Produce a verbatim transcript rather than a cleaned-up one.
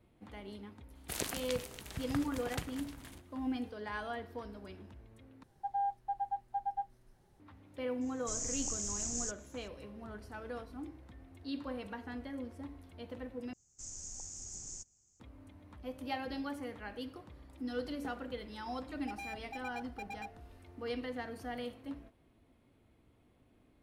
Harina, que tiene un olor así como mentolado al fondo, bueno, pero un olor rico, no es un olor feo, es un olor sabroso y pues es bastante dulce. Este perfume, este ya lo tengo hace ratico, no lo he utilizado porque tenía otro que no se había acabado y pues ya voy a empezar a usar este.